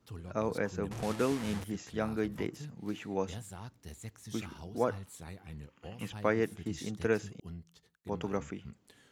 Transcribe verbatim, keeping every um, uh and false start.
how as a model in his younger days, which was which what inspired his interest in photography.